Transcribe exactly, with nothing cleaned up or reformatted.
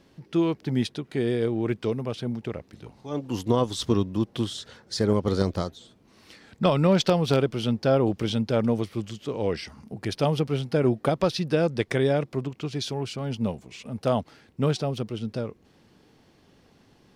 Estou otimista que o retorno vai ser muito rápido. Quando os novos produtos serão apresentados? Não, não estamos a representar ou apresentar novos produtos hoje. O que estamos a apresentar é a capacidade de criar produtos e soluções novos. Então, não estamos a apresentar